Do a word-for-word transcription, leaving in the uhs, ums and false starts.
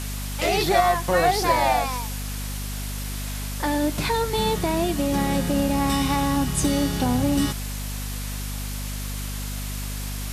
Asia Process. Oh, tell me, baby, why did I have to fall in?